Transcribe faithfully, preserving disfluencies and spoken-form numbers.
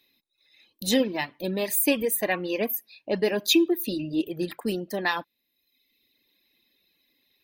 Julian e Mercedes Ramírez ebbero cinque figli ed il quinto nato